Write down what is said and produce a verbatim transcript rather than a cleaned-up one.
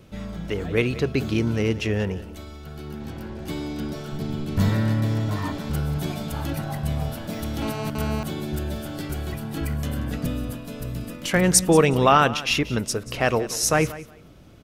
They're ready to begin their journey. Transporting large shipments of cattle safely